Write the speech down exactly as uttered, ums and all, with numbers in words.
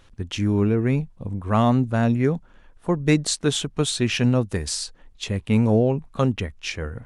The jewelry of grand value forbids the supposition of this, checking all conjecture.